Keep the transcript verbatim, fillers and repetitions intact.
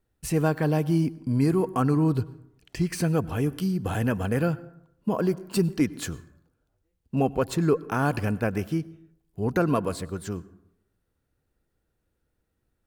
सेवाका लागि मेरो अनुरोध ठिकसँग भयो कि भएन भनेर म अलिक चिन्तित छु। म पछिल्लो आठ घन्टादेखि होटलमा बसेको छु।